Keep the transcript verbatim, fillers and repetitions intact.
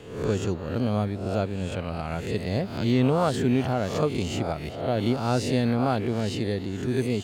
ချုပ်ပေါ့နော်မြန်မာပြည်ကိုစားပြုနေကျွန်တော်လာတာဖြစ်တယ်အရင်တော့ဆွေးနွေးထားတာ၆ကြိမ်ရှိပါပြီအဲ့ဒါဒီအာဆီယံမှာဒီမှာရှိတဲ့ဒီအထူးသဖြင့်